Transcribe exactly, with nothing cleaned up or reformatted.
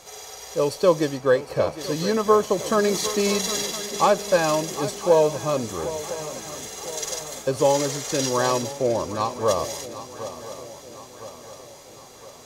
it'll still give you great cuff. So universal turning speed, I've found, is twelve hundred, as long as it's in round form, not rough.